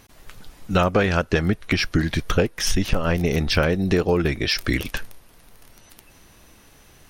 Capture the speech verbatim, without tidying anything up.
Dabei hat der mitgespülte Dreck sicher eine entscheidende Rolle gespielt.